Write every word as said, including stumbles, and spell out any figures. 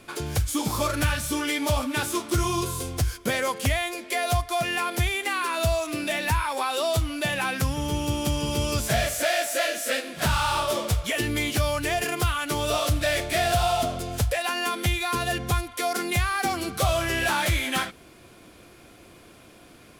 Su jornal, su limosna, su cruz. Pero ¿quién quedó con la mina? ¿Dónde el agua? ¿Dónde la luz? Ese es el centavo. Y el millón, hermano, ¿dónde quedó? Te dan la miga del pan que hornearon con la ina.